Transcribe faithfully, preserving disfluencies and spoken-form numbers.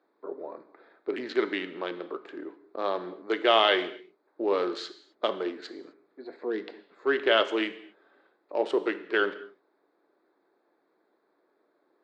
or one, but he's going to be my number two. Um, the guy was amazing. He's a freak. Freak athlete. Also a big Darren